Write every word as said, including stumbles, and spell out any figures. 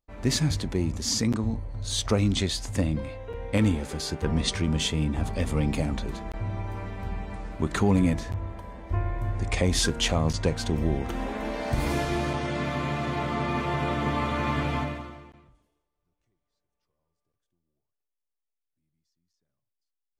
This has to be the single strangest thing any of us at the Mystery Machine have ever encountered. We're calling it the case of Charles Dexter Ward.